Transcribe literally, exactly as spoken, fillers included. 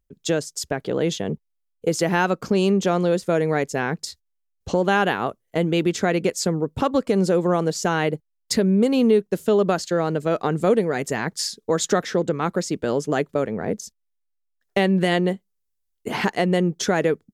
just speculation, is to have a clean John Lewis Voting Rights Act, pull that out, and maybe try to get some Republicans over on the side to mini nuke the filibuster on the vo- on voting rights acts or structural democracy bills like voting rights, and then and then try to